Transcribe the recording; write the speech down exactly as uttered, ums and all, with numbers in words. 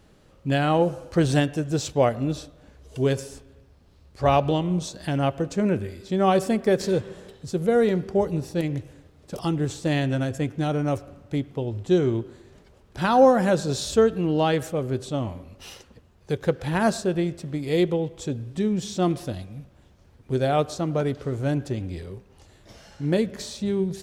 now presented the Spartans with problems and opportunities. You know, I think that's a, it's a very important thing to understand, and I think not enough people do. Power has a certain life of its own. The capacity to be able to do something without somebody preventing you makes you